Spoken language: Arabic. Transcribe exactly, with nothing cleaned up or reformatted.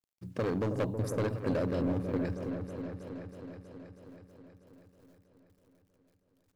بالضبط نفس طريقة الأداء، ما فرقت.